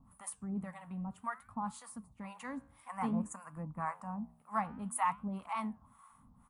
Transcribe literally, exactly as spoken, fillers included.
this breed, they're going to be much more cautious of strangers. And that they, makes them the good guard dog? Right, exactly. And